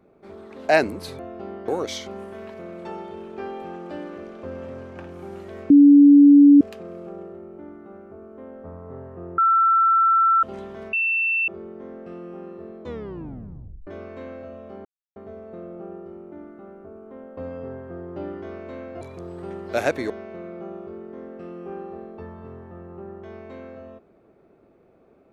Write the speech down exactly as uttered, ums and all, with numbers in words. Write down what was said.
and horse. A happy horse.